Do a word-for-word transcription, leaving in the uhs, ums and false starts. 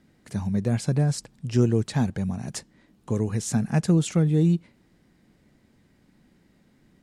دهم درصد است جلوتر بماند. گروه صنعت استرالیایی